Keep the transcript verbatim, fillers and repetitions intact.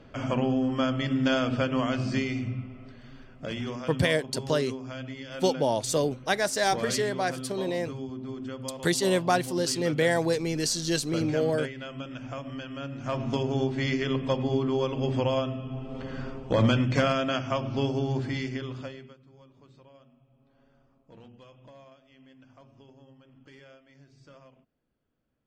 محروم منا فنعزيه. Prepared to play football. So, like I said, I appreciate everybody for tuning in. Appreciate everybody for listening, bearing with me. This is just me more. ومن كان حظه فيه الخيبة والخسران رب قائم حظه من قيامه السهر